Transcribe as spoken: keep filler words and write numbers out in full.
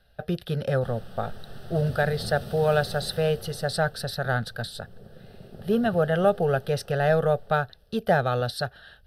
pitkin Eurooppaa. Unkarissa, Puolassa, Sveitsissä, Saksassa, Ranskassa. Viime vuoden lopulla keskellä Eurooppaa, Itävallassa,